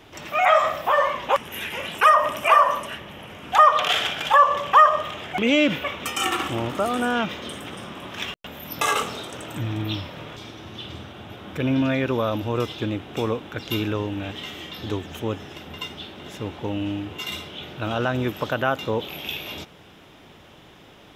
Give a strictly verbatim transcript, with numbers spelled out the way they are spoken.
Behave. Oh, tao na. Hmm. Kaning mga irwa mahurot yun pulo ka kilo nga dog food. So kung lang alang yung pagkadato